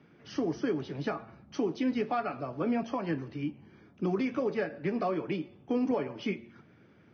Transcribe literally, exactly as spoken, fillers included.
树税务形象，促经济发展的文明创新主题，努力构建领导有力、工作有序。